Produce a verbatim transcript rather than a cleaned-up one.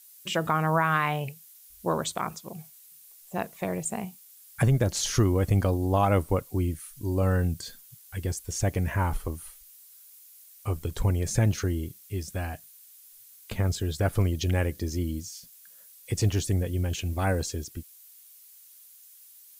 or gone awry, we're responsible. Is that fair to say? I think that's true. I think a lot of what we've learned, I guess the second half of of the twentieth century, is that cancer is definitely a genetic disease. It's interesting that you mentioned viruses.